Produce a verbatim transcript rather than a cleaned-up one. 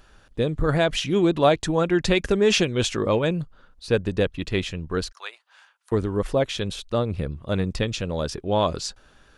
"Then perhaps you would like to undertake the mission, Mister Owen," said the deputation briskly, for the reflection stung him, unintentional as it was.